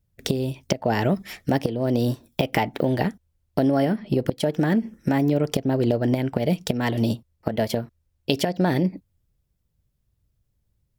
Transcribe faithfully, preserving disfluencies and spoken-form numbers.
ki tekwaro ma kilwongo ni Eckhart Unga onwoyo yubo coc man ma nyuto kit ma wi lobo nen kwede ki malo ni odoco. I coc man